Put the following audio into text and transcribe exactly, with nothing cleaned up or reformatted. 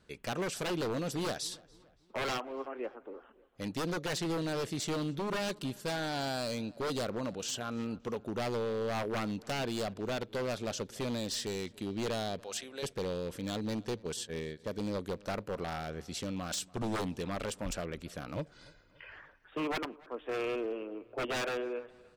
Eh, Carlos Fraile, buenos días. Hola, muy buenos días a todos. Entiendo que ha sido una decisión dura, quizá en Cuéllar, bueno, pues han procurado aguantar y apurar todas las opciones eh, que hubiera posibles, pero finalmente pues eh, se ha tenido que optar por la decisión más prudente, más responsable quizá, ¿no? Sí, bueno, pues eh, Cuéllar eh,